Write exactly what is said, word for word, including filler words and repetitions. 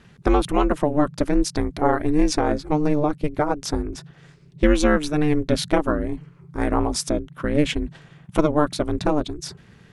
The most wonderful works of instinct are, in his eyes, only lucky godsends. He reserves the name discovery, I had almost said creation, for the works of intelligence.